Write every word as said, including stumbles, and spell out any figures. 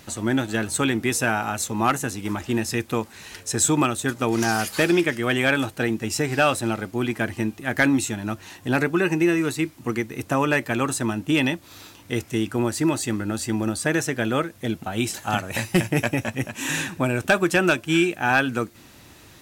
Más o menos ya el sol empieza a asomarse, así que imagínense, esto se suma, ¿no es cierto?, a una térmica que va a llegar a los treinta y seis grados en la República Argentina, acá en Misiones, ¿no? En la República Argentina digo sí, porque esta ola de calor se mantiene. Este, y como decimos siempre, ¿no? Si en Buenos Aires hace calor, el país arde. Bueno, lo está escuchando aquí al doctor